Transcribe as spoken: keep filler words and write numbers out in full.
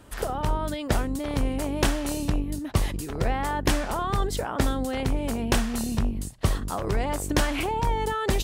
calling our name. You wrap your arms round my waist. I'll rest my head on your